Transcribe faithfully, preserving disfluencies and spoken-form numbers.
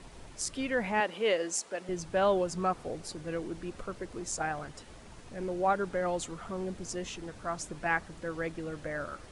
Skeeter had his, but his bell was muffled so that it would be perfectly silent, and the water barrels were hung in position across the back of their regular bearer.